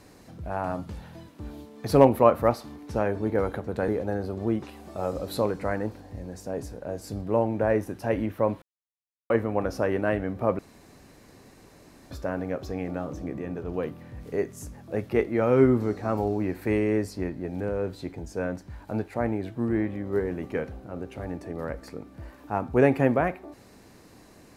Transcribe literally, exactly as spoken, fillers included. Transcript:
Um, it's a long flight for us, so we go a couple of days and then there's a week of, of solid training in the States. There's some long days that take you from, I don't even want to say your name in public, standing up singing and dancing at the end of the week. It's, they get you overcome all your fears, your, your nerves, your concerns, and the training is really, really good. Uh, the training team are excellent. Um, we then came back.